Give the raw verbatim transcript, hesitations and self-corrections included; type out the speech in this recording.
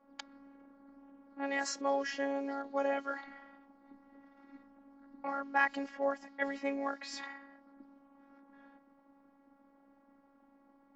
an S motion or whatever, or back and forth, everything works.